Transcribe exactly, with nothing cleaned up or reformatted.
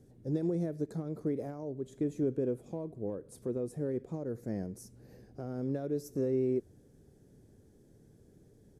And then we have the concrete owl, which gives you a bit of Hogwarts for those Harry Potter fans. Um, notice the